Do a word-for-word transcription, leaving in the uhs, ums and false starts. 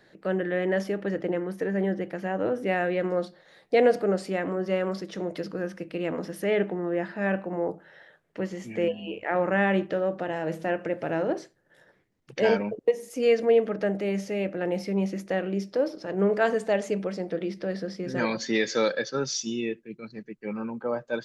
Cuando Lore nació, pues ya teníamos tres años de casados, ya habíamos, ya nos conocíamos, ya habíamos hecho muchas cosas que queríamos hacer, como viajar, como pues este, Mm, ahorrar y todo para estar preparados. claro, Entonces sí es muy importante ese planeación y ese estar listos, o sea, nunca vas a estar cien por ciento listo, eso sí es algo. no, sí, eso, eso sí, estoy consciente que uno nunca va a estar